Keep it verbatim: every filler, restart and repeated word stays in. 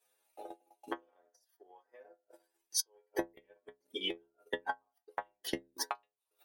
Bereits vorher zeugte er mit ihr in Haft ein Kind.